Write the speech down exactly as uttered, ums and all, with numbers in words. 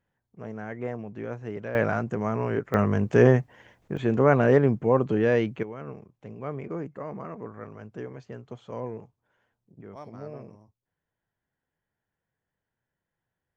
no hay nada que me motive a seguir adelante, mano. Yo realmente, yo siento que a nadie le importo ya y que bueno, tengo amigos y todo, mano, pero realmente yo me siento solo. Yo No, mano, como, no.